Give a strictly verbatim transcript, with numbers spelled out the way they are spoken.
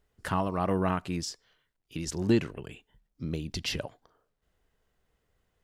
Colorado Rockies, it is literally made to chill.